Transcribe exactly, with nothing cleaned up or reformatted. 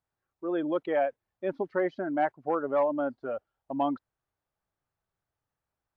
really look at infiltration and macropore development uh, amongst